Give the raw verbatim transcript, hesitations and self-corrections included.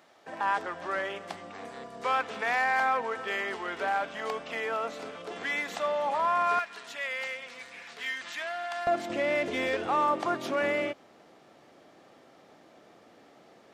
I could break, but now a day without your kiss would be so hard to take. You just can't get off a train.